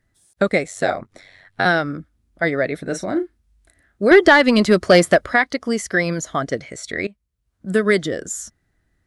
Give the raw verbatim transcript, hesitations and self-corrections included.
Okay, so, um, are you ready for this one? We're diving into a place that practically screams haunted history. The Ridges.